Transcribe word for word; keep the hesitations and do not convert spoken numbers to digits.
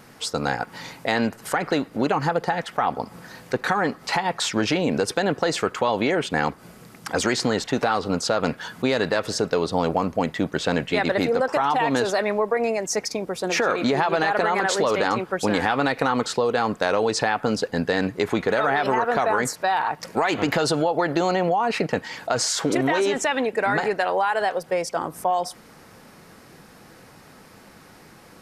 than that. And frankly, we don't have a tax problem. The current tax regime that's been in place for twelve years now, as recently as two thousand seven, we had a deficit that was only one point two percent of G D P. Yeah, but if you the look at taxes, is, I mean, we're bringing in sixteen percent of sure, G D P. Sure, you have an economic slowdown. When you have an economic slowdown, that always happens. And then if we could ever have a recovery, back. right, because of what we're doing in Washington. A two thousand seven, you could argue that a lot of that was based on false